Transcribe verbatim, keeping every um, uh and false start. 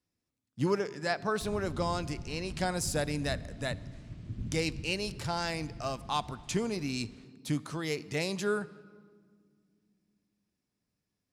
You would that person would have gone to any kind of setting that that gave any kind of opportunity to create danger